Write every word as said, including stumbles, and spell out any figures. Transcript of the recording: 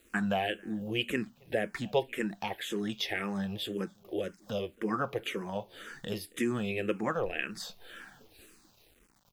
and that we can, that people can actually challenge what, what the Border Patrol is doing in the borderlands.